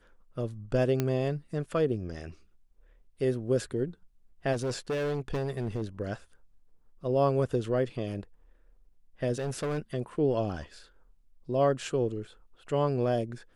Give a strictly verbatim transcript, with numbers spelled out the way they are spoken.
of betting man and fighting man, is whiskered, has a staring pin in his breast, along with his right hand, has insolent and cruel eyes, large shoulders, strong legs,